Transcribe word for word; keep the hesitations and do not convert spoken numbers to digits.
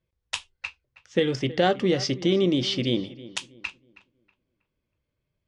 Theluthi tatu ya sitini ni ishirini.